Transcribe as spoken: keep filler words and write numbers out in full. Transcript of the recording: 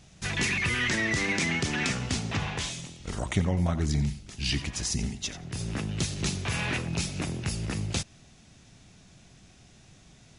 Rock'n'Roll magazin Žikice Simića.